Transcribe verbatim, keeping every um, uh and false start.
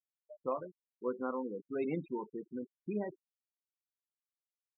Sorry was not only a great indoor fisherman, he had